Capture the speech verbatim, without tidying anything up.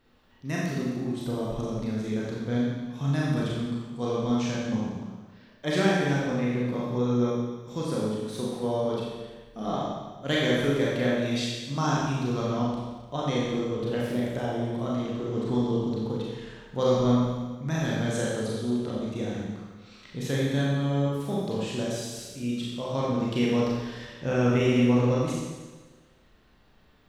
Nem tudunk úgy tovább haladni az életünkben, ha nem vagyunk valóban saját magunk. Egy olyan világban élünk, ahol hozzá vagyunk szokva, hogy ah, reggel föl kell kelni, és már indul a nap, anélkül, hogy reflektáljuk, anélkül, hogy gondolkodunk, hogy valóban merre vezet az az út, amit járunk. És szerintem fontos lesz így a harmadik évad végén valóban